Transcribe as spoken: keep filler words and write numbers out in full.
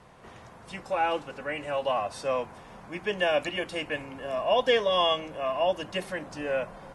A few clouds, but the rain held off. So we've been uh, videotaping uh, all day long, uh, all the different uh,